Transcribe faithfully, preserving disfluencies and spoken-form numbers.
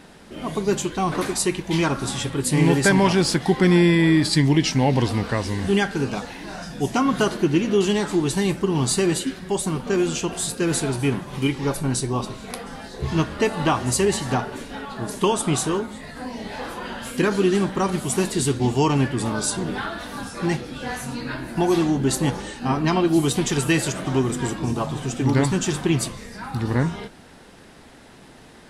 А пък вече оттам нататък всеки по мярата си ще прецени. Но те може да са купени символично, образно казано. До някъде да. Оттам нататък дали дължа някакво обяснение първо на себе си, после на тебе, защото с тебе се разбирам, дори когато сме несъгласни. На теб да, на себе си да. В този смисъл трябва ли да има правни последствия за говоренето за насилие? Не. Мога да го обясня. А, няма да го обясня чрез действащото българско законодателство, ще го да. обясня чрез принцип. Добре.